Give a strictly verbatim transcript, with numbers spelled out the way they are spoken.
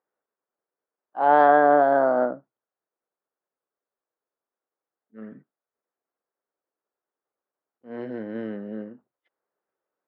ああ。うん。うんうんうん。